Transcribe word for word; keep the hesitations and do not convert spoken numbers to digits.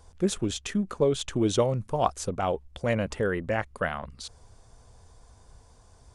This was too close to his own thoughts about planetary backgrounds.